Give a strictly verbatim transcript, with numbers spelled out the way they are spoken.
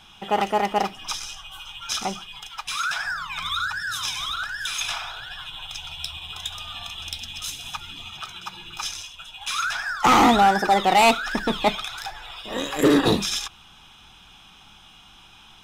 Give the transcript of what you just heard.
Corre, corre, corre. Ahí. Ah, no, no se puede correr.